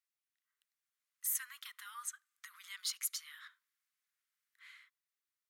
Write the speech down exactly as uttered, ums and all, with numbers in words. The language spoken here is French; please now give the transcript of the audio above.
Sonnet quatorze de William Shakespeare.